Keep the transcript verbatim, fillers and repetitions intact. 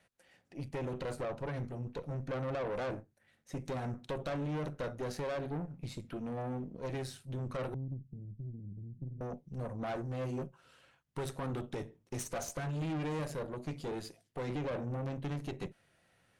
Y te lo traslado, por ejemplo, un, un plano laboral. Si te dan total libertad de hacer algo y si tú no eres de un cargo normal, medio, pues cuando te estás tan libre de hacer lo que quieres, puede llegar un momento en el que te